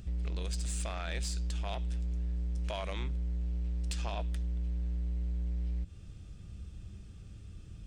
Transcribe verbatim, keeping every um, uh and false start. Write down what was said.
the lowest of five, so top, bottom, top,